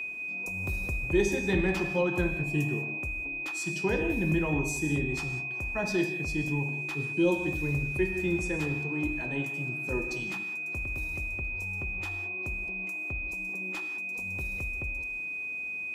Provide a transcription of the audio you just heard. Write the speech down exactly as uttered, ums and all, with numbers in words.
Visit the Metropolitan Cathedral. Situated in the middle of the city, this impressive cathedral was built between fifteen seventy-three and eighteen thirteen.